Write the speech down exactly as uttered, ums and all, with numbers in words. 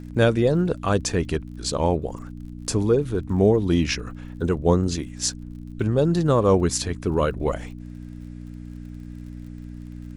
Now the end, I take it, is all one, to live at more leisure and at one's ease, but men do not always take the right way.